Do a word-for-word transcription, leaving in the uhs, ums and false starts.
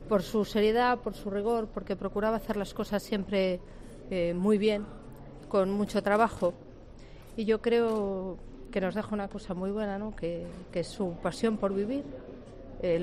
Por su seriedad, por su rigor, porque procuraba hacer las cosas siempre eh, muy bien, con mucho trabajo. Y yo creo que nos deja una cosa muy buena, ¿no? Que, que es su pasión por vivir.